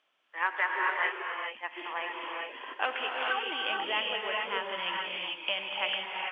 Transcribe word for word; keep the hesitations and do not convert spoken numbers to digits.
Yeah, definitely, definitely. Okay, tell me exactly what's happening in Texas.